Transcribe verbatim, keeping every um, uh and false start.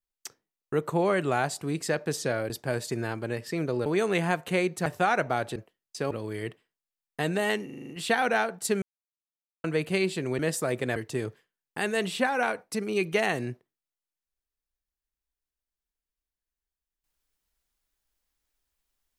record last week's episode. I was posting that, but it seemed a little... We only have Cade to... I thought about you. So a little weird. And then shout out to me on vacation. We missed like an hour or two. And then shout out to me again.